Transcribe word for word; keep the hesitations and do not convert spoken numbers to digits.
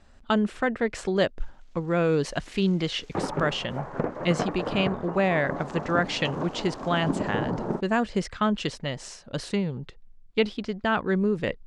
On Frederick's lip arose a fiendish expression, as he became aware of the direction which his glance had, without his consciousness, assumed. Yet he did not remove it.